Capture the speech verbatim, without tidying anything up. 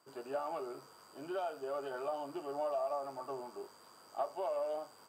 தெரியாமல் இந்திராதி தேவதை எல்லாம் வந்து பெருமாள் ஆராதனை பண்ணுறது உண்டு. அப்போ